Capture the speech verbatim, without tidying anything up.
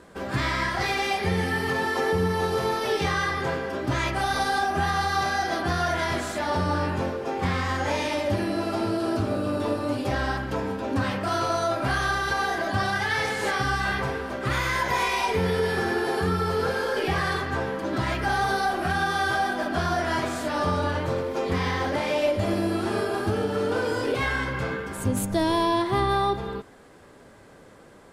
Sister, help.